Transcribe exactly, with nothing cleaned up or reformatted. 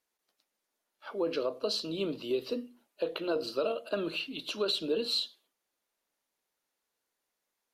Ḥwaǧeɣ aṭas n yimedyaten akken ad ẓreɣ amek yettwasemres